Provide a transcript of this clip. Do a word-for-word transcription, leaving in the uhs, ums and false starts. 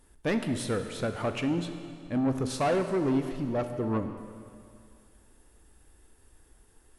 "Thank you, sir," said Hutchings, and with a sigh of relief he left the room.